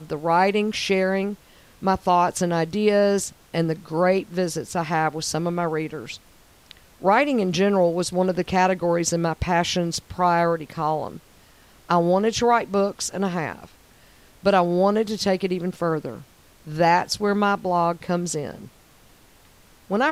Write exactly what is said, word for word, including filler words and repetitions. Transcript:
the writing, sharing my thoughts and ideas, and the great visits I have with some of my readers. Writing in general was one of the categories in my passions priority column. I wanted to write books, and I have. But I wanted to take it even further. That's where my blog comes in. When I